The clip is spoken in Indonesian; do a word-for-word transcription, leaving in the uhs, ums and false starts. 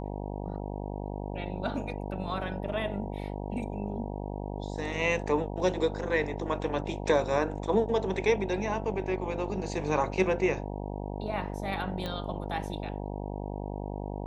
Keren banget ketemu orang keren di ini. Buset, kamu kan juga keren, itu matematika kan? Kamu matematikanya bidangnya apa? B T W aku tahu kan desain besar akhir berarti ya? Iya, saya ambil komputasi, Kak.